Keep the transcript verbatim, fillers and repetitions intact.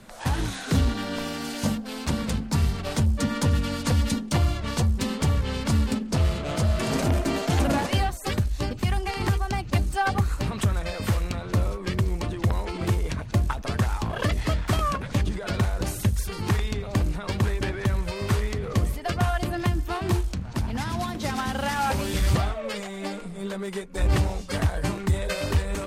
Let me get that